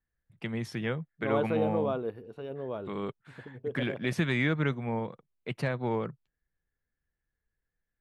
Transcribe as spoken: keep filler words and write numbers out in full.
que me hizo yo, No, pero esa ya no como vale, esa ya no vale. po- es que lo, lo hice pedido, pero como hecha por